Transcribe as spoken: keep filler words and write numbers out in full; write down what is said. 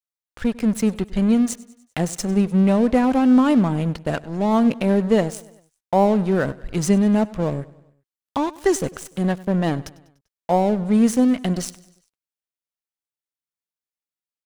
preconceived opinions, as to leave no doubt on my mind that long ere this all Europe is in an uproar, all physics in a ferment, all reason and